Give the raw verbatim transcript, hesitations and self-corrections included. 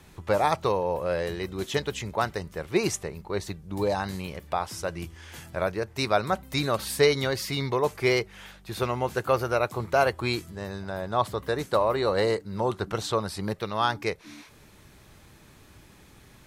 superato eh, le duecentocinquanta interviste in questi due anni e passa di Radioattiva al Mattino, segno e simbolo che ci sono molte cose da raccontare qui nel nostro territorio e molte persone si mettono anche